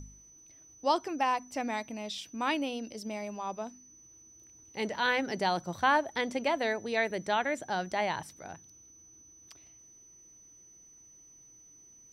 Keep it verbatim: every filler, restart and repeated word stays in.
Welcome back to Americanish. My name is Mariam Waba. And I'm Adela Kochab, and together we are the Daughters of Diaspora.